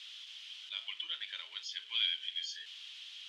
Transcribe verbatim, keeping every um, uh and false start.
La cultura nicaragüense puede definirse